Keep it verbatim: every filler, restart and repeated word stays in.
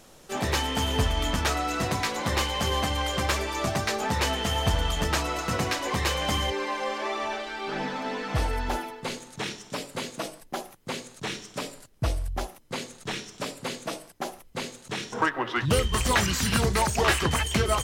Frequency. Members only, so you're not welcome. Get out